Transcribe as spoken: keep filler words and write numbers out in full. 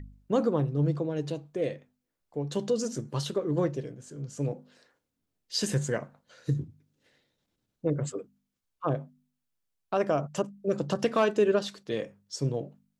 マグマに飲み込まれちゃって、こう、ちょっとずつ場所が動いてるんですよね、その施設が。なんかそはい。あ、だから、たなんか建て替えてるらしくて、その